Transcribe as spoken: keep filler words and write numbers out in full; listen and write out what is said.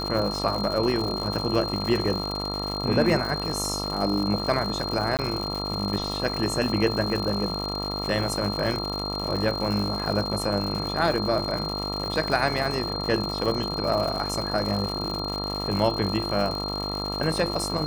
فكرة صعبة قوي وهتاخد وقت كبير جدا، وده مم. بينعكس على المجتمع بشكل عام بشكل سلبي جدا جدا جدا. تلاقي مثلا فاهم وليكن حالات مثلا مش عارف بقى فاهم بشكل عام يعني كده الشباب مش بتبقى احسن حاجة يعني في ال- في المواقف دي. فانا شايف اصلا